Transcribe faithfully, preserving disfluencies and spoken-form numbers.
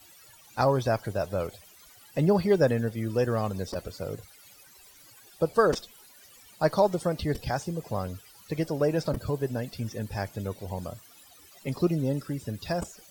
hours after that vote, and you'll hear that interview later on in this episode. But first, I called the Frontier's Cassie McClung to get the latest on COVID nineteen's impact in Oklahoma, including the increase in tests